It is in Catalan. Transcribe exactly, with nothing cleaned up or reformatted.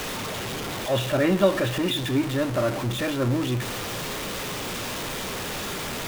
Els terrenys del castell s'utilitzen per a concerts de música.